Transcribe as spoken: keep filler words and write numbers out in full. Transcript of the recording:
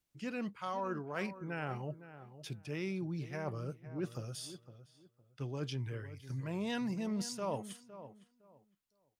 Get empowered right now. Today we have a, with us the legendary, the man himself,